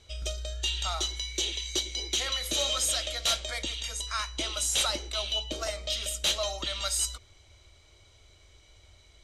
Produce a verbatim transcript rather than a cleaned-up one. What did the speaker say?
Uh, hear me for a second, I beg it, cause I am a psycho. A plan just glowed in my skull.